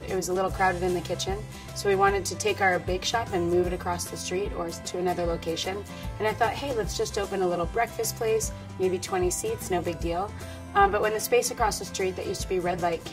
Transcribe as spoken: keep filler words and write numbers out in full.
It was a little crowded in the kitchen, so we wanted to take our bake shop and move it across the street or to another location. And I thought, hey, let's just open a little breakfast place, maybe twenty seats, no big deal. Um, but when the space across the street that used to be red light